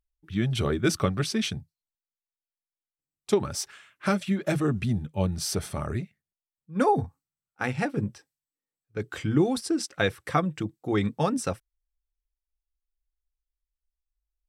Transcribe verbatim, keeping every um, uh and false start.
you enjoy this conversation. Thomas, have you ever been on safari? No, I haven't. The closest I've come to going on safari